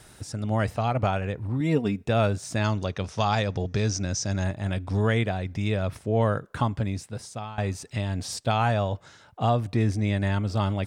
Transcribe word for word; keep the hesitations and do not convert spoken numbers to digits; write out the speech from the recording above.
And the more I thought about it, it really does sound like a viable business and a, and a great idea for companies the size and style of Disney and Amazon. Like